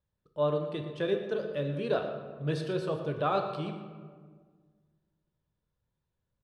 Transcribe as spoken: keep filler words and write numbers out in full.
और उनके चरित्र एल्वीरा, mistress of the dark keep